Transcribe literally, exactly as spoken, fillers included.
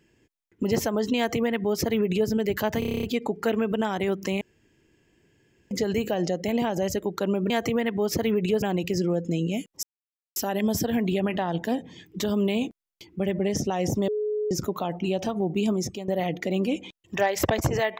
मुझे समझ नहीं आती, मैंने बहुत सारी वीडियोस में देखा था कि कुकर में बना रहे होते हैं, जल्दी गल जाते हैं, लिहाजा इसे कुकर में बनी आती। मैंने बहुत सारी वीडियोस बनाने की ज़रूरत नहीं है। सारे मसर हंडिया में डालकर जो हमने बड़े बड़े स्लाइस में इसको काट लिया था वो भी हम इसके अंदर ऐड करेंगे। Dry spices add